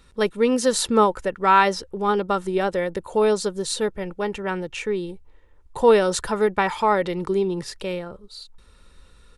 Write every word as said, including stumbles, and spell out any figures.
Like rings of smoke that rise one above the other, the coils of the serpent went around the tree, coils covered by hard and gleaming scales.